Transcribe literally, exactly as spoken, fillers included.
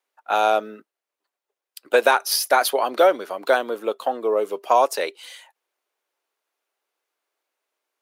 Um, but that's that's what I'm going with. I'm going with Lokonga over Partey.